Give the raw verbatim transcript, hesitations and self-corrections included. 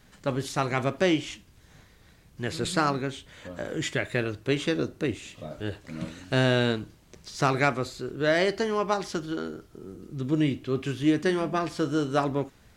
Talvez salgava peixe nessas salgas, claro. uh, isto é, que era de peixe, era de peixe. Claro. Uh, salgava-se, eu tenho uma balsa de, de Bonito, outros dias tenho uma balsa de, de Alba.